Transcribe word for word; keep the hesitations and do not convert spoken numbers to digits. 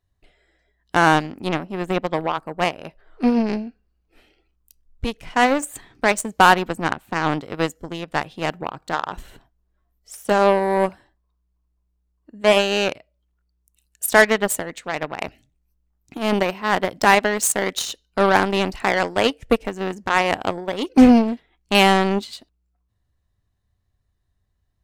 um, you know, he was able to walk away. Mm-hmm. Because Bryce's body was not found, it was believed that he had walked off. So they started a search right away. And they had divers search around the entire lake because it was by a lake. Mm-hmm. And